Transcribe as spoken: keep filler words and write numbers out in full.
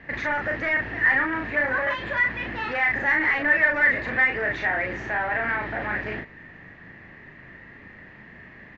Chocolate dip. I don't know if you're allergic. Yeah, because I, I know you're allergic to regular cherries, so I don't know if I want to take...